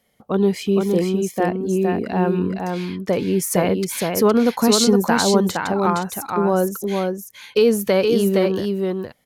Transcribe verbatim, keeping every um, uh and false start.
on a few on things, a few that, things you, that, um, um, that you said. That you said. So one of the questions, so one of the questions that I wanted, that to, I wanted ask to ask was, was is there is even, there even